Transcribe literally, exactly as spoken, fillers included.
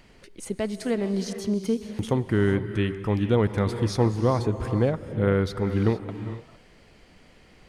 C'est pas du tout la même légitimité. Il me semble que des candidats ont été inscrits sans le vouloir à cette primaire, euh, ce qu'en dit long.